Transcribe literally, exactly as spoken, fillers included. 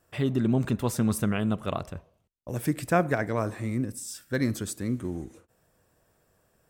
الوحيد اللي ممكن توصي مستمعينا بقراءته؟ والله في كتاب قاعد أقرأه الحين it's very interesting و